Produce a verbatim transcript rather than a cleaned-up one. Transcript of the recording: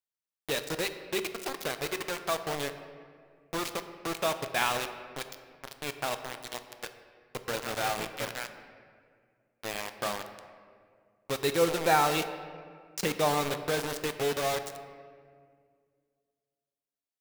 Yeah, so they, they get the first round. They get to go to California. First, first off, the Valley, which is California, the Fresno Valley. But, yeah, probably. But they go to the Valley, take on the Fresno State Bulldogs.